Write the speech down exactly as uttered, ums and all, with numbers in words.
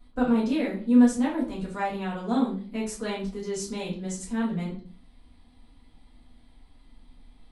"But, my dear, you must never think of riding out alone," exclaimed the dismayed Missus Condiment.